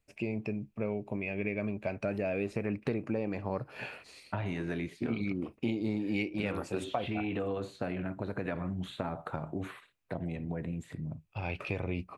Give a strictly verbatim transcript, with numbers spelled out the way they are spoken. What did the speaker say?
que inten- pruebo comida griega, me encanta, ya debe ser el triple de mejor. Ay, es delicioso. Y, y, y, y, y Los además es estos paisa. chiros, hay una cosa que llaman moussaka. Uf, también buenísima. Ay, qué rico.